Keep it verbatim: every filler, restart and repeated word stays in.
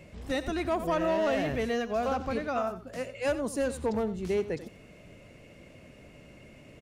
Tenta ligar o farol é, aí, beleza? Agora dá pra ligar. Eu não sei os comandos direito aqui.